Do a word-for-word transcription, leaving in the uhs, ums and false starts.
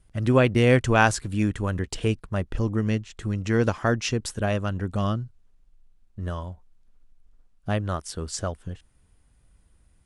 And do I dare to ask of you to undertake my pilgrimage, to endure the hardships that I have undergone? No, I am not so selfish.